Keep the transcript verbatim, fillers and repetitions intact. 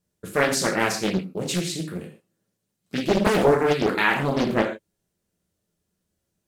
Your friends start asking, what's your secret? Begin by ordering your at-home impression